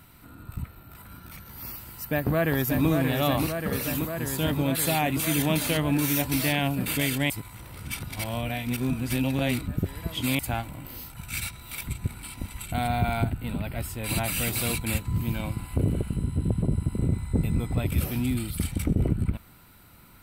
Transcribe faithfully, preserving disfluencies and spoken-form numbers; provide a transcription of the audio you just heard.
Back rudder isn't moving at all. The servo inside, you see the one servo moving up and down with great range. Oh, that nigga doesn't look like she ain't top. Uh, you know, like I said, when I first opened it, you know, it looked like it's been used.